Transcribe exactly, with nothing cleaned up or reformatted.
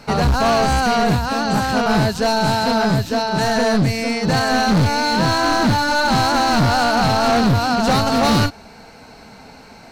مخرجا نمیدم